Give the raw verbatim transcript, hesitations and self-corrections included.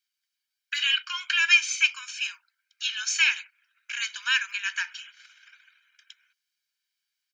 Pero el cónclave se confió y los Zerg retomaron el ataque.